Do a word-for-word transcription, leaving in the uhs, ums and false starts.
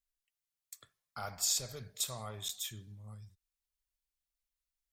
Add severed ties to my